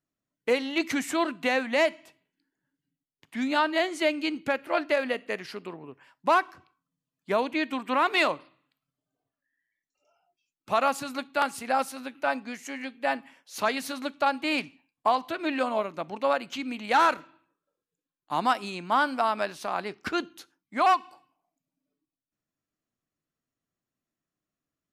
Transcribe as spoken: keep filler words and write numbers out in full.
elli küsur devlet. Dünyanın en zengin petrol devletleri şudur budur. Bak, Yahudi'yi durduramıyor. Parasızlıktan, silahsızlıktan, güçsüzlükten, sayısızlıktan değil. altı milyon orada. Burada var iki milyar. Ama iman ve amel-i salih kıt. Yok.